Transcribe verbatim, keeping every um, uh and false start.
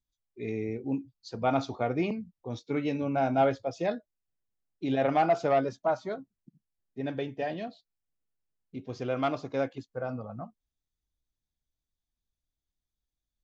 eh, un, se van a su jardín, construyen una nave espacial y la hermana se va al espacio, tienen veinte años y pues el hermano se queda aquí esperándola, ¿no?